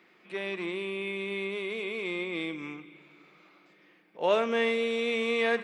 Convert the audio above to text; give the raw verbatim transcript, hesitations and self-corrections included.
كريم ومن